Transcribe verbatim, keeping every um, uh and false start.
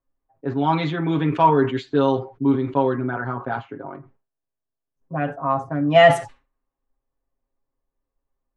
As long as you're moving forward, you're still moving forward no matter how fast you're going. That's awesome. Yes.